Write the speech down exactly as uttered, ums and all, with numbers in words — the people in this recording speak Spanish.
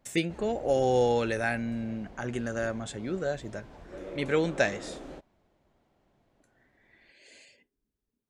cinco o le dan... alguien le da más ayudas y tal. Mi pregunta es...